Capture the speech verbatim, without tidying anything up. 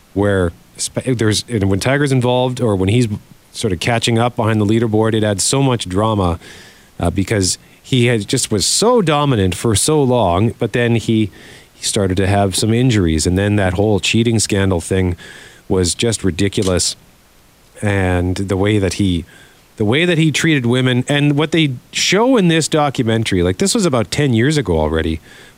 where there's when Tiger's involved or when he's sort of catching up behind the leaderboard, it adds so much drama uh, because he had just was so dominant for so long, but then he he started to have some injuries, and then that whole cheating scandal thing was just ridiculous, and the way that he the way that he treated women, and what they show in this documentary, like this was about ten years ago already,